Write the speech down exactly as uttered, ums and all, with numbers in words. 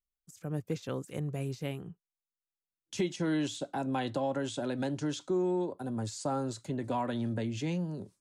from officials in Beijing. Teachers at my daughter's elementary school and my son's kindergarten in Beijing